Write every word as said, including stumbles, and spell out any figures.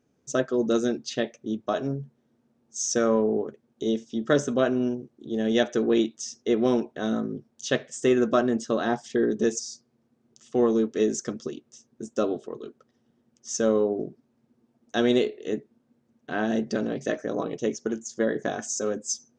cycle doesn't check the button. So if you press the button, you know, you have to wait. It won't um, check the state of the button until after this for loop is complete, this double for loop. So, I mean, it, it I don't know exactly how long it takes, but it's very fast. So it's